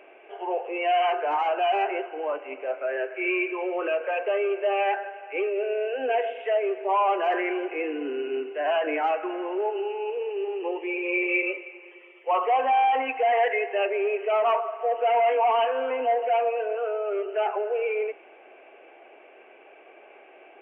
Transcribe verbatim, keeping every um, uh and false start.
رؤياك على إخوتك فيكيدوا لك كيدا إن الشيطان للإنسان عدو مبين وكذلك يجتبيك ربك ويعلمك من تأويل